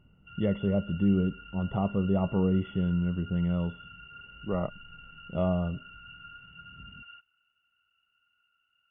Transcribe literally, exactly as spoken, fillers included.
you actually have to do it on top of the operation and everything else. Right. Uh,